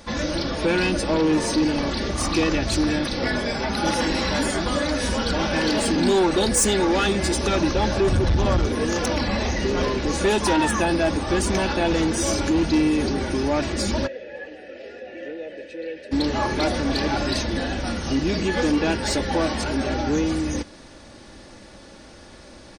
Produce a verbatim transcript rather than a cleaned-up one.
Parents always, you know, scare their children from sometimes they say, no, don't sing, we want you to study, don't play football. They fail to understand that the personal talents go there with the what bring up the children tomorrow, apart from the education. Will you give them that support in their growing?